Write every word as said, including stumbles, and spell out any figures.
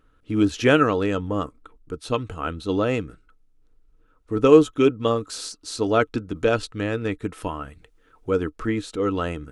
He was generally a monk, but sometimes a layman. For those good monks selected the best man they could find, whether priest or layman.